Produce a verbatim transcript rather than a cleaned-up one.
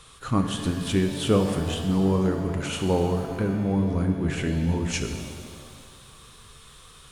Constancy itself is no other but a slower and more languishing motion.